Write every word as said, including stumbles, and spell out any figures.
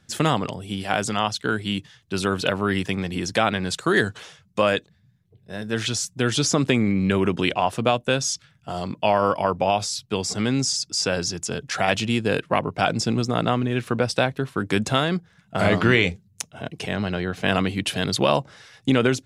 It's phenomenal. He has an Oscar. He deserves everything that he has gotten in his career. But uh, there's just there's just something notably off about this. Um, our our boss, Bill Simmons, says it's a tragedy that Robert Pattinson was not nominated for Best Actor for Good Time. Um, I agree. Uh, Cam, I know you're a fan. I'm a huge fan as well. You know, there's